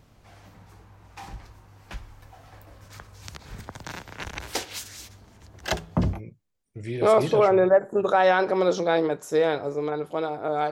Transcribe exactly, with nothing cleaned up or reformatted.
Wie das Ach so, in den letzten drei Jahren kann man das schon gar nicht mehr zählen. Also meine Freunde äh,